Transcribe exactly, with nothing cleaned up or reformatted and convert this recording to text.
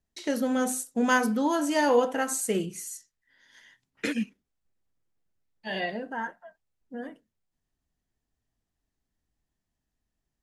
umas, umas duas e a outra às seis. É, dá, né?